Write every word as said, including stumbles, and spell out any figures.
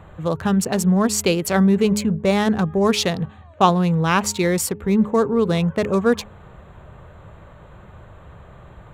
comes as more states are moving to ban abortion following last year's Supreme Court ruling that overturned